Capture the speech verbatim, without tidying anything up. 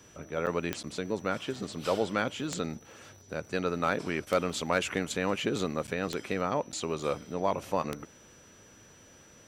I got everybody some singles matches and some doubles matches, and at the end of the night, we fed them some ice cream sandwiches and the fans that came out, so it was a, a lot of fun.